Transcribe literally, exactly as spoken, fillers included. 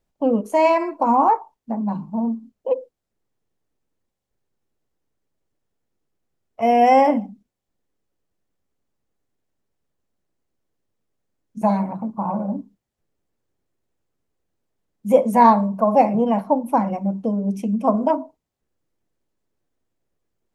Thử xem có đảm bảo không. Ê, dài là không có đúng. Diện dàng có vẻ như là không phải là một từ chính thống đâu.